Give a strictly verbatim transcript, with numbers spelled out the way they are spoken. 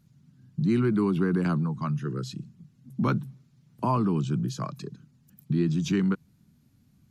Deal with those where they have no controversy. But all those would be sorted. The A G Chamber